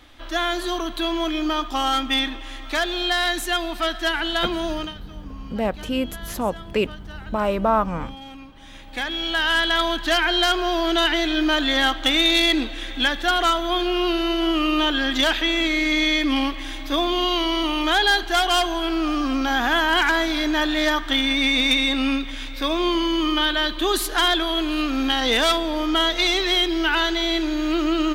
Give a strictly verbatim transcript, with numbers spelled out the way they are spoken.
แบบที่สอบติดไปบ้างكلا لو تعلمون علم اليقين لترون الجحيم ثم لترونها عين اليقين ثم لتسألن يومئذ عن